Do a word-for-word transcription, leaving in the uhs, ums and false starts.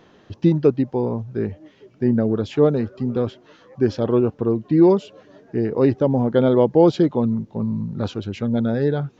distintos tipos de, de inauguraciones, distintos desarrollos productivos. Eh, hoy estamos acá en Alba Pose con, con la Asociación Ganadera,